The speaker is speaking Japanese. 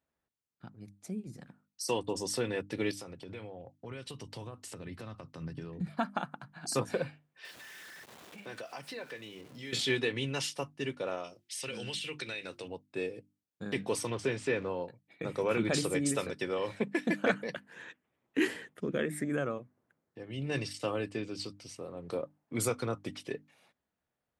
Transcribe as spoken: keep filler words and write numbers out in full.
あ、めっちゃいいじゃん。そうそうそう、そういうのやってくれてたんだけど、でも、俺はちょっと尖ってたから行かなかったんだけど、そう、なんか明らかに優秀でみんな慕ってるから、それ面うん。白くないなと思って、うん。結構その先生のなんか悪尖り口とか言ってすぎでしょ。たんだけど、尖りすぎだろ。いや、みんなに慕われてるとちょっとさ、なんかうざくなってきて。